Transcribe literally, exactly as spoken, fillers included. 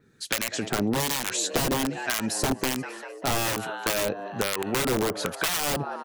spend extra time learning or studying um, something of the, the word or works of God,